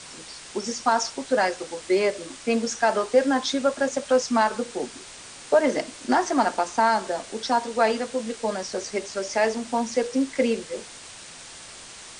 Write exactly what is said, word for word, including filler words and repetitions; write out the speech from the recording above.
os espaços culturais do governo têm buscado alternativa para se aproximar do público. Por exemplo, na semana passada, o Teatro Guaíra publicou nas suas redes sociais um concerto incrível.